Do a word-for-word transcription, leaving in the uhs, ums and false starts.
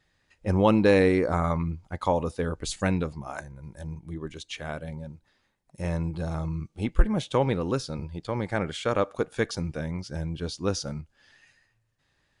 And one day um, I called a therapist friend of mine, and, and we were just chatting, and and um, he pretty much told me to listen. He told me kind of to shut up, quit fixing things, and just listen.